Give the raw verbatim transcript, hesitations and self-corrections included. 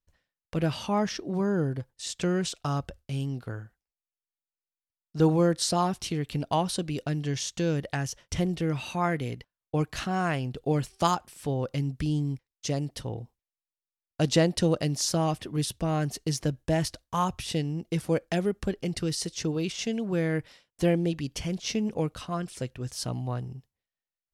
but a harsh word stirs up anger. The word soft here can also be understood as tender-hearted or kind or thoughtful and being gentle. A gentle and soft response is the best option if we're ever put into a situation where there may be tension or conflict with someone.